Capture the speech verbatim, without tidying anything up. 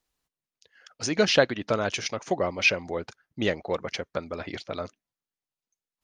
Az igazságügyi tanácsosnak fogalma sem volt, milyen korba cseppent bele hirtelen.